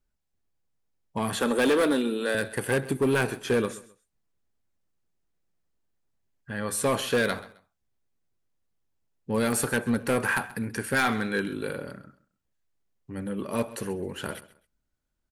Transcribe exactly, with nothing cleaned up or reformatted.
وعشان غالبا الكافيهات دي كلها هتتشال اصلا. هيوسعوا الشارع. وهي اصلا كانت متاخده حق انتفاع من ال من القطر ومش عارف.